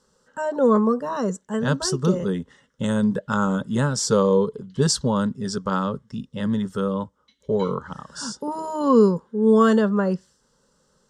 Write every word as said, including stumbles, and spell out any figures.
uh, normal guys. I Absolutely. Like it. And uh, yeah, so this one is about the Amityville Horror House. Ooh, one of my